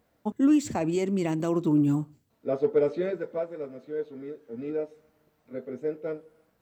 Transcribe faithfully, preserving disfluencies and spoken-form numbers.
Luis Javier Miranda Orduño. Las operaciones de paz de las Naciones Unidas representan